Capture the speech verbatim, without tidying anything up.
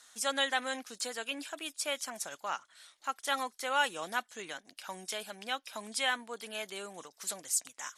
비전을 담은 구체적인 협의체 창설과 확장 억제와 연합훈련, 경제협력, 경제안보 등의 내용으로 구성됐습니다.